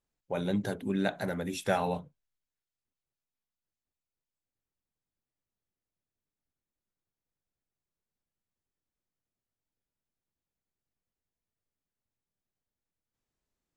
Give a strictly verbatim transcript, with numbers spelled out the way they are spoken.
ولا انت هتقول لا انا ماليش دعوة؟